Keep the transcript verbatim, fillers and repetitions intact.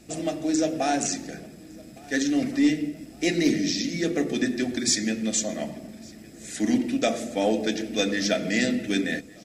uma coisa básica, que é de não ter energia para poder ter o crescimento nacional, fruto da falta de planejamento energético.